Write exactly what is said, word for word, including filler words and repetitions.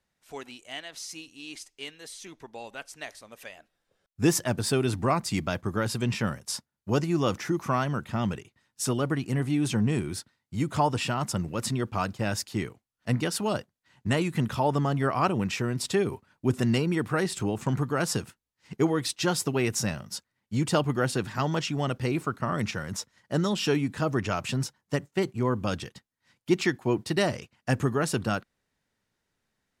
for the N F C East in the Super Bowl. That's next on The Fan. This episode is brought to you by Progressive Insurance. Whether you love true crime or comedy, celebrity interviews or news, you call the shots on what's in your podcast queue. And guess what? Now you can call them on your auto insurance too with the Name Your Price tool from Progressive. It works just the way it sounds. You tell Progressive how much you want to pay for car insurance, and they'll show you coverage options that fit your budget. Get your quote today at progressive dot com.